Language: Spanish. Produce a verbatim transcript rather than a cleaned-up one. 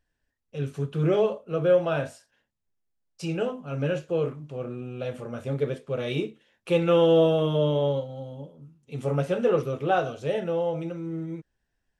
El futuro lo veo más chino, al menos por, por la información que ves por ahí, que no... Información de los dos lados, ¿eh? No, a mí no-